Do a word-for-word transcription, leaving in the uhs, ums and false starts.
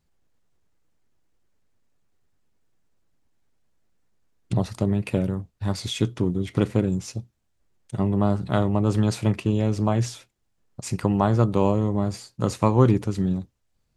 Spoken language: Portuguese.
Nossa, eu também quero reassistir tudo, de preferência. É uma, é uma das minhas franquias mais, assim, que eu mais adoro, mas das favoritas minha.